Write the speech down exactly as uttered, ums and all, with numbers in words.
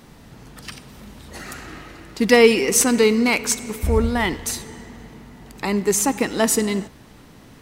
Today is Sunday next before Lent, and the second lesson in